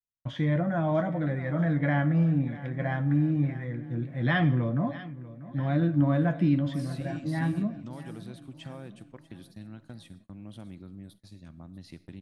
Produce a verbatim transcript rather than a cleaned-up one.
Conocieron ahora porque le dieron el Grammy, el Grammy del el, el anglo, ¿no? No el, no el latino, sino el Sí, Grammy sí, anglo. no, yo los he escuchado de hecho porque ellos tienen una canción con unos amigos míos que se llama Monsieur